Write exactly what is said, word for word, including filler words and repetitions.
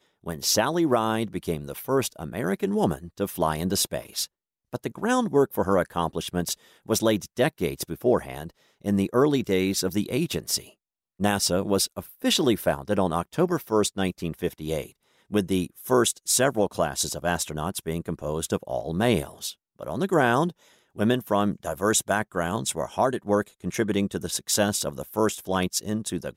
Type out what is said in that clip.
when Sally Ride became the first American woman to fly into space. But the groundwork for her accomplishments was laid decades beforehand in the early days of the agency. NASA was officially founded on October first, nineteen fifty-eight, with the first several classes of astronauts being composed of all males. But on the ground, women from diverse backgrounds were hard at work contributing to the success of the first flights into the